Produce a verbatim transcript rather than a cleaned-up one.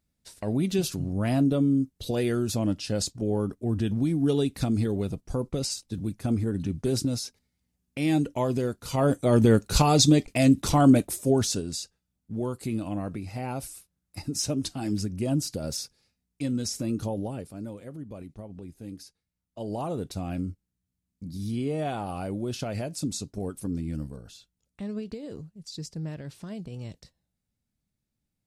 Are we just random players on a chessboard, or did we really come here with a purpose? Did we come here to do business? And are there car- are there cosmic and karmic forces working on our behalf and sometimes against us in this thing called life? I know everybody probably thinks a lot of the time, yeah, I wish I had some support from the universe. And we do. It's just a matter of finding it.